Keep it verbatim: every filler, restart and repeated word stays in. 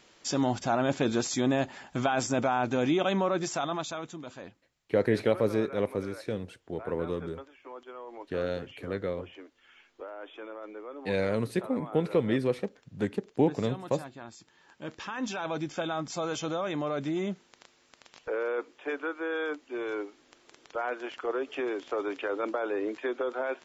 محترم فدراسیون وزنه برداری. آقای مرادی سلام و شبتون بخیر. Che anche la federazione si può provare che che legal. Eu não sei quanto que é o mês, eu acho que é daqui a pouco, né? پنج روادید فعلا صادر شده آقای مرادی. تعداد ورزشکارایی که صادر کردن بله این تعداد هست.